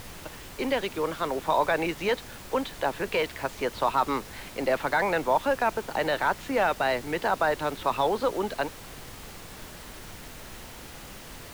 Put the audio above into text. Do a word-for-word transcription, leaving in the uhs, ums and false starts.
in der Region Hannover organisiert und dafür Geld kassiert zu haben. In der vergangenen Woche gab es eine Razzia bei Mitarbeitern zu Hause und an